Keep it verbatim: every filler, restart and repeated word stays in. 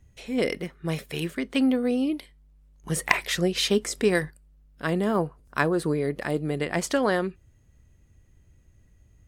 Kid, my favorite thing to read was actually Shakespeare. I know, I was weird, I admit it. I still am.